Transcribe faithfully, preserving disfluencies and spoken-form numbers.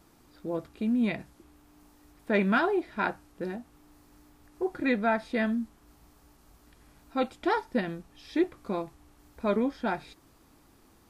słodkim jest. W tej małej chatce ukrywa się, choć czasem szybko porusza się.